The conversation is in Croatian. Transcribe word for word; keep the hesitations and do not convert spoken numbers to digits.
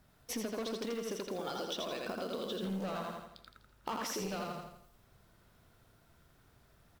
Mislim da košta trideset kuna za čovjeka da dođe do mora. Aksi. Da.